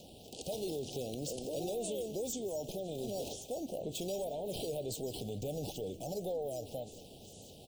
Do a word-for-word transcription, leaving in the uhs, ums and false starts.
heavier fins, and those are those are your alternatives. But you know what? I want to show you how this works with a demonstrate. I'm going to go around front.